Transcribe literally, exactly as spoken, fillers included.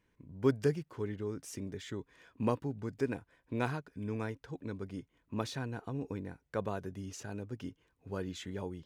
ꯕꯨꯙꯒꯤ ꯈꯣꯔꯤꯔꯣꯜꯁꯤꯡꯗꯁꯨ ꯃꯄꯨ ꯕꯨꯙꯅ ꯉꯥꯏꯍꯥꯛ ꯅꯨꯡꯉꯥꯏꯊꯣꯛꯅꯕꯒꯤ ꯃꯁꯥꯟꯅ ꯑꯃ ꯑꯣꯏꯅ ꯀꯕꯗꯗꯤ ꯁꯥꯟꯅꯕꯒꯤ ꯋꯥꯔꯤꯁꯨ ꯌꯥꯎꯏ꯫